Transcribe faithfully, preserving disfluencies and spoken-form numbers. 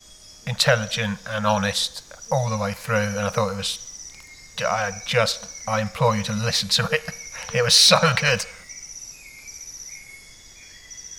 intelligent and honest all the way through, and I thought it was, I just, I implore you to listen to it. It was so good.